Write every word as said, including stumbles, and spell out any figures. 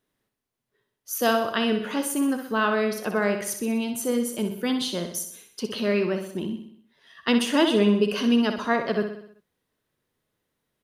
So I am pressing the flowers of our experiences and friendships to carry with me. I'm treasuring becoming a part of a